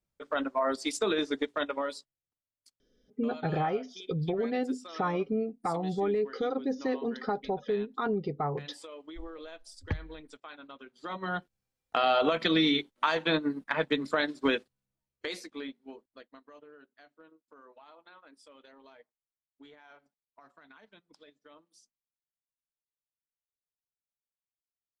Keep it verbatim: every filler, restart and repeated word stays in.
friend of ours. He still is a good friend of ours. Reis, Bohnen, Feigen, Baumwolle, Kürbisse und Kartoffeln angebaut. Uh, luckily, Ivan had been friends with basically well, like my brother Efren for a while now, and so they were like, we have our friend Ivan who plays drums.